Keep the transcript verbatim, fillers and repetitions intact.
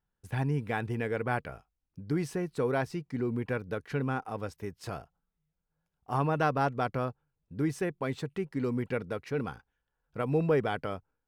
राजधानी गान्धीनगरबाट दुई सय चौरासी किलोमिटर दक्षिणमा अवस्थित छ। अहमदाबादबाट दुई सय पैँसट्ठी किलोमिटर दक्षिणमा र मुम्बईबाट